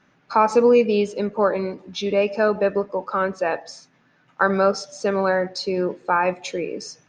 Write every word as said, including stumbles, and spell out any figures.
Possibly these important Judaico-biblical concepts are most similar to five trees.